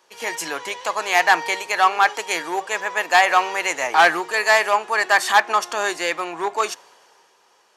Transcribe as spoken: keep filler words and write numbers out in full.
খেলছিল ঠিক তখনই অ্যাডাম কেলিকে রং মারতে গিয়ে রুক এফএফের গায়ে রং মেরে দেয় আর রুকের গায়ে রং পরে তার শার্ট নষ্ট হয়ে যায় এবং রুক ওই